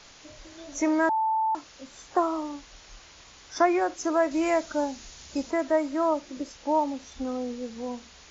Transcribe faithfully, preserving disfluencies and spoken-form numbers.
Темнота устала, шает человека, и ты дает беспомощного его.